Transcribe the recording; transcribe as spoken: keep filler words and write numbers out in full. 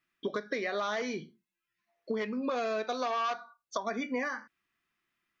ปกติอะไรกูเห็นมึงเหม่อตลอดสองอาทิตย์เนี้ย